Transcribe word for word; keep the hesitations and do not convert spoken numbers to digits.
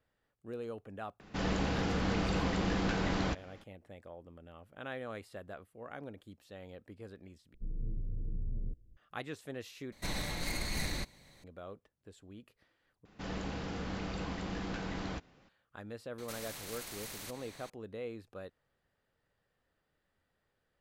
really opened up. And I can't thank all of them enough. And I know I said that before. I'm going to keep saying it because it needs to be. I just finished shooting about this week. I miss everyone I got to work with. It was only a couple of days, but